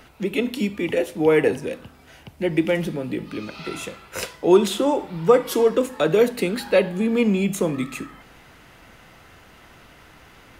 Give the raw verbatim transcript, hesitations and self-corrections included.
we can keep it as void as well. That depends upon the implementation. Also, what sort of other things that we may need from the queue.